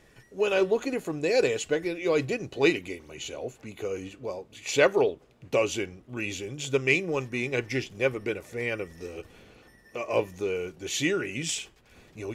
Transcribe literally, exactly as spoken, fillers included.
when I look at it from that aspect, you know, I didn't play the game myself because, well, several dozen reasons. The main one being I've just never been a fan of the of the the series. You know,